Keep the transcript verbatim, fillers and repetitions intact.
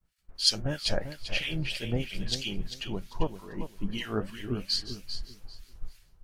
Symantec changed the naming schemes to incorporate the year of release.